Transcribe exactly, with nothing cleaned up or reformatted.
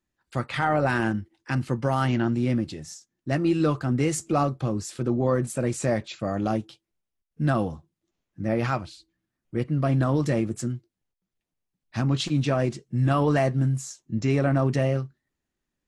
for Caroline and for Brian on the images. Let me look on this blog post for the words that I search for, like Noel. And there you have it. Written by Noel Davidson. How much he enjoyed Noel Edmonds and Deal or No Dale.